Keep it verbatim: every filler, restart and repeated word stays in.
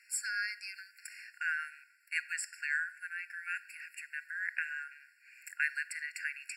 side, you know. Um, it was clear when I grew up. You have to remember, um, I lived in a tiny town.